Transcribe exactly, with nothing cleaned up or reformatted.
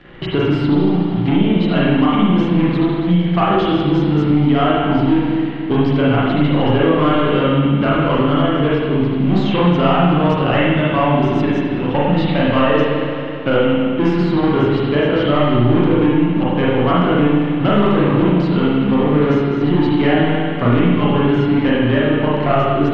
dass es so wenig Allgemeinwissen gibt, so viel falsches Wissen, das medial kursiert. Und dann habe ich mich auch selber mal ähm, damit auseinandergesetzt und muss schon sagen, so aus der eigenen Erfahrung, das ist jetzt hoffentlich kein Bias, ähm, ist es so, dass ich besser schlafe, ruhiger bin, auch performanter bin. Das ist auch der Grund, ähm, warum wir das sicherlich gerne verlinken, auch wenn das hier kein Werbepodcast ist.